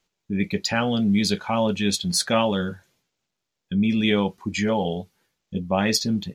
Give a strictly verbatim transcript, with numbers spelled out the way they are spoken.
The Catalan musicologist and scholar Emilio Pujol advised him to